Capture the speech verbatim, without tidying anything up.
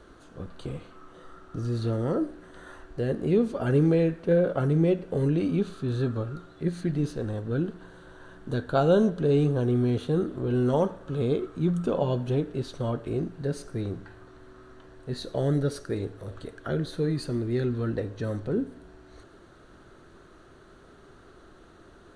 Okay, this is on. Then if animate uh, animate only if visible, if it is enabled, the current playing animation will not play if the object is not in the screen, is on the screen. Okay, I will show you some real world example.